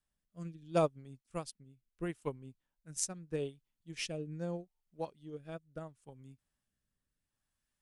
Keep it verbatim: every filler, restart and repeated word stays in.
Only love me, trust me, pray for me, and someday you shall know what you have done for me.